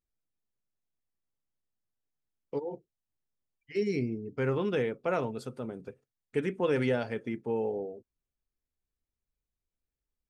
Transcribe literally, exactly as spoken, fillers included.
Ok, pero ¿dónde? ¿Para dónde exactamente? ¿Qué tipo de viaje? Tipo,